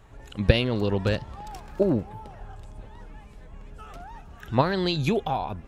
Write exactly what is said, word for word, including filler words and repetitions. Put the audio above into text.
Bang a little bit. Ooh. Martin Lee, you are a